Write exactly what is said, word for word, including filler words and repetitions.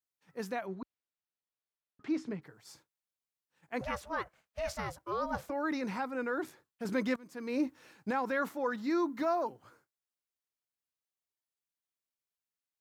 is that we are peacemakers. And guess what? He says, all authority in heaven and earth has been given to me. Now, therefore, you go.